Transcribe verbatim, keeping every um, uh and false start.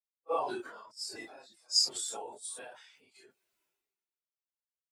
hors de plainte, ce n'est pas une façon de se reconstruire et que